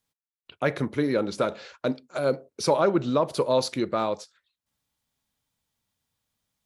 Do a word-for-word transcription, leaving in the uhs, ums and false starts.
I completely understand. And um, so I would love to ask you about